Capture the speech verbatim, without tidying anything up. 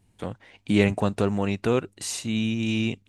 ¿no? Y en cuanto al monitor, sí.